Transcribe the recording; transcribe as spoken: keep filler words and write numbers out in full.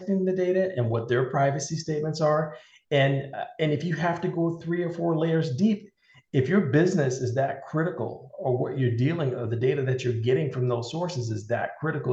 the data and what their privacy statements are. And, uh, and if you have to go three or four layers deep, if your business is that critical, or what you're dealing, or the data that you're getting from those sources is that critical,